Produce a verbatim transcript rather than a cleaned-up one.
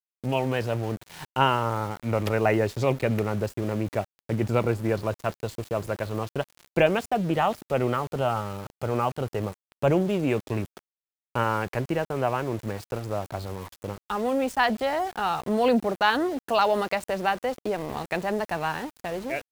molt més amunt. Uh, doncs res, Laia, això és el que han donat de si una mica aquests darrers dies les xarxes socials de casa nostra. Però hem estat virals per un altre, per un altre tema, per un videoclip uh, que han tirat endavant uns mestres de casa nostra. Amb un missatge uh, molt important, clau amb aquestes dates i amb el que ens hem de quedar, eh, Sergi?